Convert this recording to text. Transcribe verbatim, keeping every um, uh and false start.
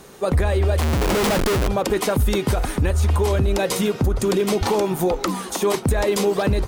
Bagayi bati madono mapeta fika na chikoni nga tipu tuli mukomvo short time bane